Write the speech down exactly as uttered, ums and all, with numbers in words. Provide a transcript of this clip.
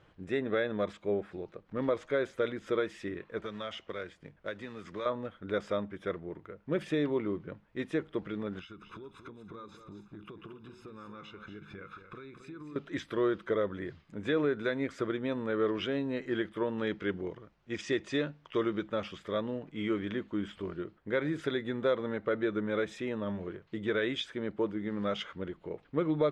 День военно-морского флота. Мы морская столица России. Это наш праздник. Один из главных для Санкт-Петербурга. Мы все его любим. И те, кто принадлежит к флотскому братству, и кто трудится на наших верфях, проектирует и строит корабли, делает для них современное вооружение и электронные приборы. И все те, кто любит нашу страну и ее великую историю, гордится легендарными победами России на море и героическими подвигами наших моряков. Мы глубоко